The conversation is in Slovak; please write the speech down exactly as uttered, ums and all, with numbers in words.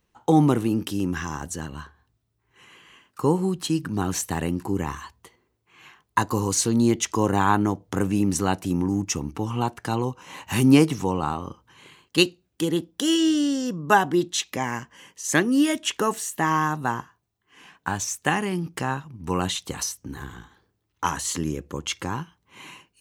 omrvinky im hádzala. Kohútik mal starenku rád. Ako ho slniečko ráno prvým zlatým lúčom pohľadkalo, hneď volal: Kikirikí, babička, slniečko vstáva. A starenka bola šťastná. A sliepočka?